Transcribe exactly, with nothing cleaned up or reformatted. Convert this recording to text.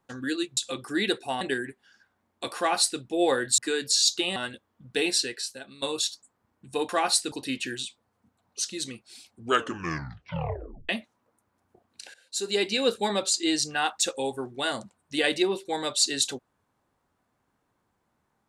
really agreed upon standard across the boards, good stand on basics that most vocational teachers, excuse me, recommend. Okay? So the idea with warm-ups is not to overwhelm. The idea with warm-ups is to